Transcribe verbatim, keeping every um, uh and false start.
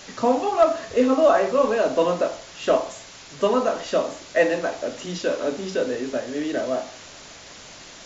Confirm lah. Eh hello, I gonna wear a Donald Duck shorts, Donald Duck shorts, and then like a T-shirt, a T-shirt that is like maybe like what,